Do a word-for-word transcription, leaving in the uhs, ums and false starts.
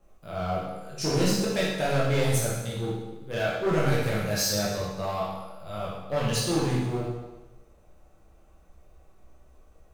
Uh, Julia sitten pettää tämän miehensä niinku vielä uudemmankin kerran tässä ja tota, uh, onnistuu niinku